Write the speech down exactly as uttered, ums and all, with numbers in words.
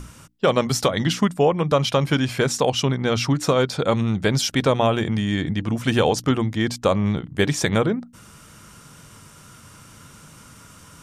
Ja, und dann bist du eingeschult worden und dann stand für dich fest, auch schon in der Schulzeit, ähm, wenn es später mal in die, in die berufliche Ausbildung geht, dann werde ich Sängerin?